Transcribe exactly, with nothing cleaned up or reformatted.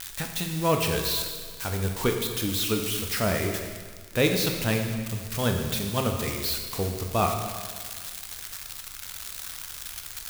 Captain Rogers, having equipped two sloops for trade, Davis obtained employment in one of these, called the Buck.